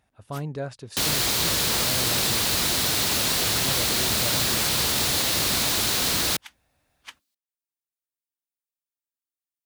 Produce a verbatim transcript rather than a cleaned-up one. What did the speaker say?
A fine dust of